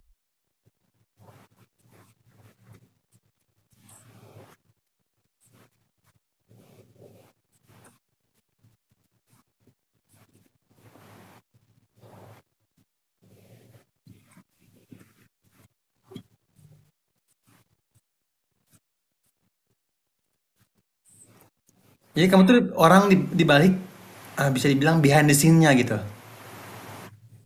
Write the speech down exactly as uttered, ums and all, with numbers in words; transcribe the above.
Jadi kamu tuh orang di, di balik, eh, bisa dibilang behind the scene-nya gitu.